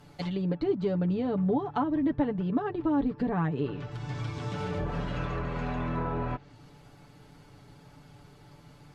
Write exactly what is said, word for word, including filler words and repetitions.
ඇරලීමට ජර්මනිය මුව ආවරණ පැළඳීම අනිවාර්ය කරයි.